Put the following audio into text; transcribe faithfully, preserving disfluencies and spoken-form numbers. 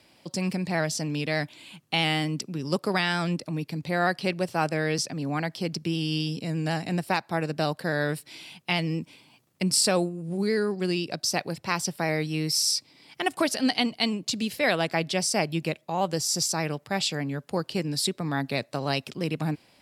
built-in comparison meter, and we look around and we compare our kid with others, and we want our kid to be in the in the fat part of the bell curve, and and so we're really upset with pacifier use. And of course, and, and and to be fair, like I just said, you get all this societal pressure, and your poor kid in the supermarket, the like lady behind